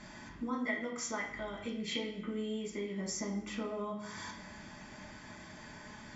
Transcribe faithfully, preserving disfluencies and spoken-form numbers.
one that looks like uh, ancient Greece, then you have Central